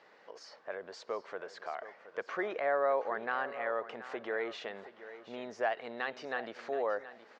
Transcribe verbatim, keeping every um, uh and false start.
that are bespoke for this car. The pre-aero or non-aero configuration means that in nineteen ninety-four,